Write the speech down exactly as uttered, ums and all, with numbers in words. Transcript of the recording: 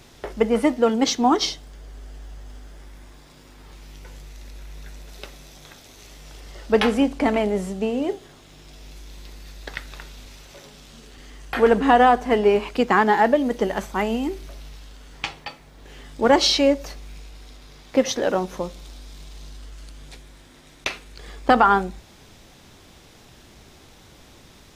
بدي زيد له المشمش بدي زيد كمان الزبيب والبهارات اللي حكيت عنها قبل مثل القصعين ورشة كبش القرنفل. طبعا